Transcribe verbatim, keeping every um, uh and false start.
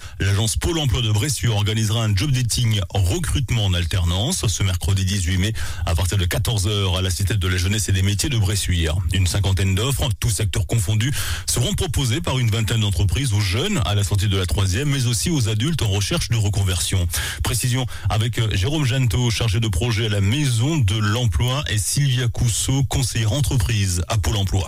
L'agence Pôle emploi de Bressuire organisera un job dating recrutement en alternance ce mercredi dix-huit mai à partir de quatorze heures à la Cité de la Jeunesse et des Métiers de Bressuire. Une cinquantaine d'offres, tous secteurs confondus, seront proposées par une vingtaine d'entreprises aux jeunes à la sortie de la troisième, mais aussi aux adultes en recherche de reconversion. Précision avec Jérôme Janto, chargé de projet à la Maison de l'Emploi, et Sylvia Cousseau, conseillère entreprise à Pôle emploi.